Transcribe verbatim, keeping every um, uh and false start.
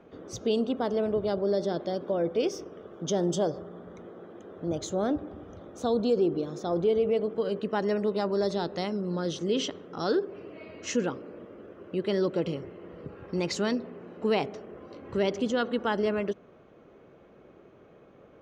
Spain की parliament को क्या बोला जाता है? Cortes general. Next one, Saudi Arabia. Saudi Arabia को की पार्लियामेंट को क्या बोला जाता है? मजलिस अल शुरा। You can look at here. Next one, Kuwait. Kuwait की जो आपकी पार्लियामेंट